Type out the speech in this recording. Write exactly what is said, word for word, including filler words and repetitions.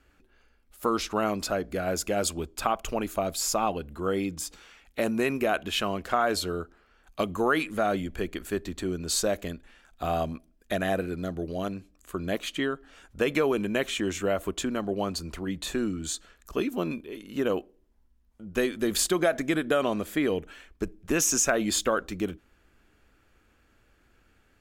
first round type guys, guys with top twenty-five solid grades, and then got DeShone Kizer, a great value pick at fifty-two in the second, um, and added a number one for next year. They go into next year's draft with two number ones and three twos. Cleveland, you know, they, they've still got to get it done on the field, but this is how you start to get it.